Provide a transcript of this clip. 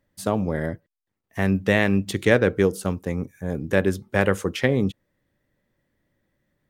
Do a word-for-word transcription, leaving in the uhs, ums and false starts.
somewhere, and then together build something uh, that is better for change.